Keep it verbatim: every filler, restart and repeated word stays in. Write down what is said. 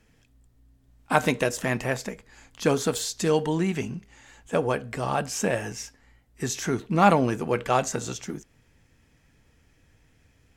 I think that's fantastic. Joseph still believing that what God says is truth. Not only that what God says is truth,